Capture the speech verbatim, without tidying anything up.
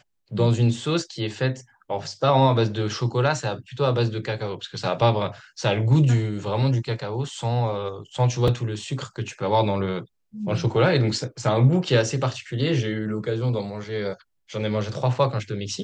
dans une sauce qui est faite. Alors, c'est pas vraiment à base de chocolat, c'est à- plutôt à base de cacao, parce que ça a pas vra- ça a le goût du, vraiment du cacao sans, euh, sans, tu vois, tout le sucre que tu peux avoir dans le, dans le chocolat. Et donc, c'est c'est un goût qui est assez particulier. J'ai eu l'occasion d'en manger, euh, j'en ai mangé trois fois quand j'étais au Mexique.